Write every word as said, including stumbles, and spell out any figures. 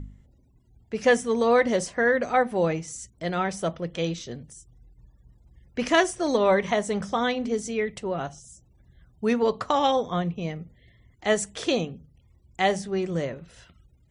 because the Lord has heard our voice and our supplications. Because the Lord has inclined his ear to us, we will call on him as King as we live.